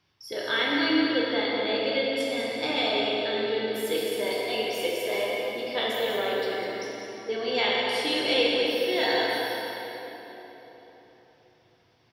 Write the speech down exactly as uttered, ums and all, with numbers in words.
So I'm going to put that negative ten a under the six a, negative six a, because they're like terms. Then we have two a to the fifth